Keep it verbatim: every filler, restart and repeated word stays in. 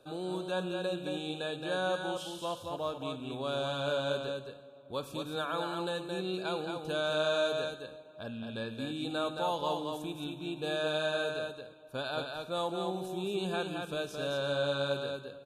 وثمود الذين جابوا الصخر بالواد وفرعون ذي الأوتاد الذين طغوا في البلاد فأكثروا فيها الفساد